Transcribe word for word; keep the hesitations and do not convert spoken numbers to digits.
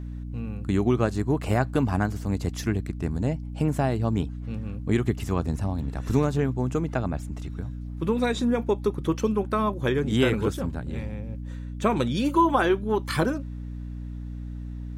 음. 그 요구를 가지고 계약금 반환 소송에 제출을 했기 때문에 행사의 혐의 뭐 이렇게 기소가 된 상황입니다. 부동산 실명법은 좀 이따가 말씀드리고요. 부동산 실명법도 그 도촌동 땅하고 관련이 예, 있다는 거죠? 예, 그렇습니다. 예. 예. 잠깐만 이거 말고 다른